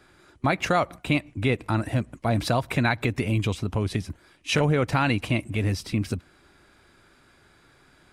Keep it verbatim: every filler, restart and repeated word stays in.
Mike Trout can't get on him by himself, cannot get the Angels to the postseason. Shohei Ohtani can't get his teams to the